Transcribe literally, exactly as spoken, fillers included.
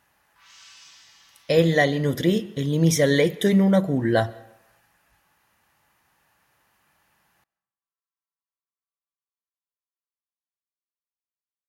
Ella li nutrì e li mise a letto in una culla.